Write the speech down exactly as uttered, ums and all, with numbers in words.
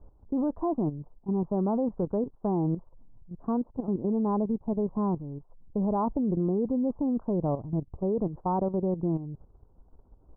They were cousins, and as their mothers were great friends, and constantly in and out of each other's houses, they had often been laid in the same cradle and had played and fought over their games.